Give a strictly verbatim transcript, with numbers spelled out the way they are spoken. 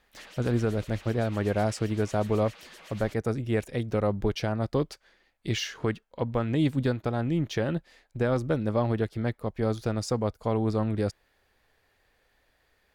az Elizabethnek majd elmagyaráz, hogy igazából a, a Beckett az ígért egy darab bocsánatot, és hogy abban név ugyan talán nincsen, de az benne van, hogy aki megkapja azután a szabad kalóz Anglia